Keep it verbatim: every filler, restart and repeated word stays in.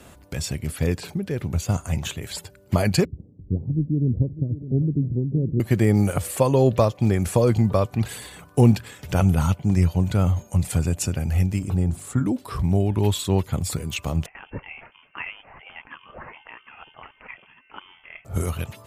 besser gefällt, mit der du besser einschläfst. Mein Tipp? Lade dir den Podcast unbedingt runter, drücke den Follow-Button, den Folgen-Button und dann laden dir runter und versetze dein Handy in den Flugmodus. So kannst du entspannt hören.